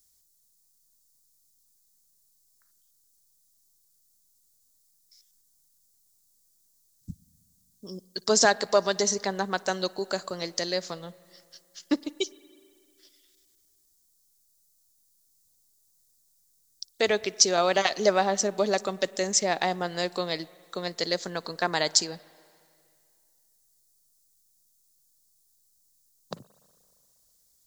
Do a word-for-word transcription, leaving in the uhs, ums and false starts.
Pues a que podemos decir que andas matando cucas con el teléfono. Pero que chiva, ahora le vas a hacer vos la competencia a Emanuel con el, con el teléfono con cámara chiva.